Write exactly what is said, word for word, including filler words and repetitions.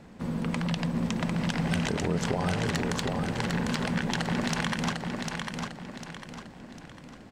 Make it worthwhile, worthwhile.